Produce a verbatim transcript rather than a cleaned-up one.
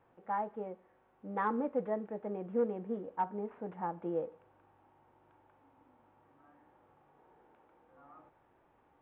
निकाय के नामित जनप्रतिनिधियों ने भी अपने सुझाव दिए।